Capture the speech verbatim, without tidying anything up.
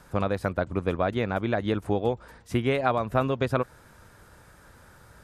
zona de Santa Cruz del Valle, en Ávila, y el fuego sigue avanzando pese a los